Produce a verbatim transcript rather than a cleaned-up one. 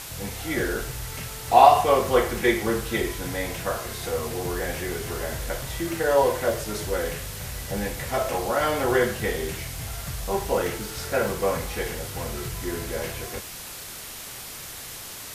and here, off of like the big rib cage, the main carcass. So what we're going to do is we're going to cut two parallel cuts this way, and then cut around the rib cage. Hopefully, because it's kind of a bony chicken. It's one of those beard guy chickens.